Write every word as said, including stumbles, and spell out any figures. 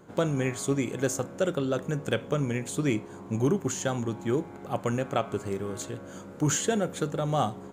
ત્રેપન મિનિટ સુધી એટલે સત્તર કલાક ને ત્રેપન મિનિટ સુધી ગુરુ પુષ્યામૃત યોગ આપણને પ્રાપ્ત થઈ રહ્યો છે. પુષ્ય નક્ષત્રમાં